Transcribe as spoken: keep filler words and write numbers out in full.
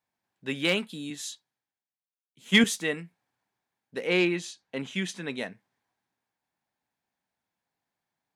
the Yankees, Houston, the A's, and Houston again.